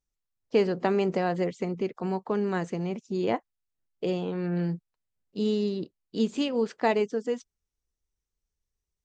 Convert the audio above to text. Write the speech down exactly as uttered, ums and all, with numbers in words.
que eso también te va a hacer sentir como con más energía. em, y, y sí, buscar esos